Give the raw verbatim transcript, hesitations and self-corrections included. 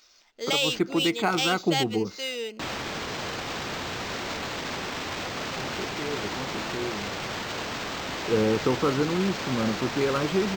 Pra Lei você poder Green casar com K sete robôs. soon. Com certeza, com certeza. É, estão fazendo isso, mano, porque lá já